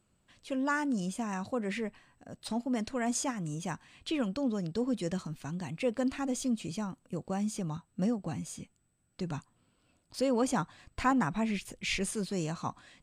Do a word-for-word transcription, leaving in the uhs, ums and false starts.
去拉你一下呀，或者是呃从后面突然吓你一下，这种动作你都会觉得很反感。这跟他的性取向有关系吗？没有关系，对吧？所以我想他哪怕是十四岁也好，